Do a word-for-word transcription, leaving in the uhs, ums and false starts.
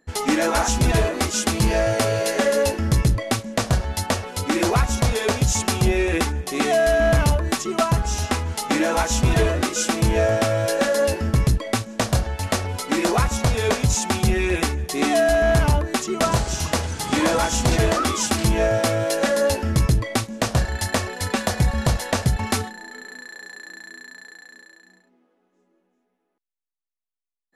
You dey watch me, dey reach me, yeah. You dey watch me, dey reach me, yeah. Yeah, you watch. You dey watch me, dey reach me, yeah. You dey watch me, dey reach me, yeah. Yeah, you watch. You dey watch me, dey reach me, yeah.